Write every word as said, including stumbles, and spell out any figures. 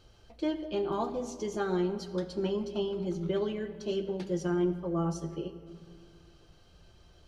In all his designs were to maintain his billiard table design philosophy.